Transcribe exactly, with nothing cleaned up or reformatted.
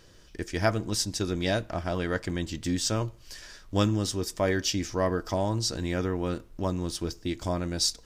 If you haven't listened to them yet, I highly recommend you do so. One was with Fire Chief Robert Collins, and the other one was with the economist